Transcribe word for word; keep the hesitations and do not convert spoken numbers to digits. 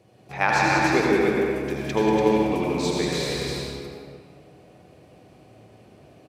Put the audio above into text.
Passing equipment to total load space.